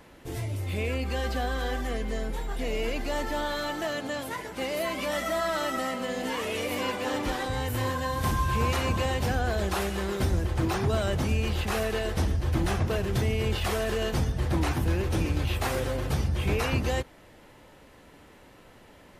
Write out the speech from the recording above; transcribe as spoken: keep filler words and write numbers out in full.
हे गजानन हे गजानन हे गजानन हे गजानन हे गजानन तू आदिश्वर तू परमेश्वर तूच ईश्वर हे ग